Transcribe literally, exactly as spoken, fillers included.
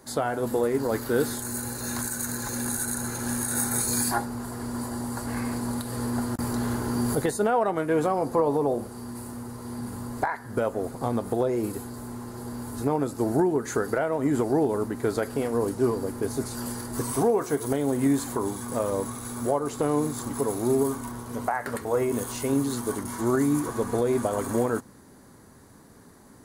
side of the blade like this. Okay, so now what I'm going to do is I'm going to put a little back bevel on the blade. It's known as the ruler trick, but I don't use a ruler because I can't really do it like this. It's, it's the ruler trick is mainly used for uh, water stones. You put a ruler in the back of the blade and it changes the degree of the blade by like one or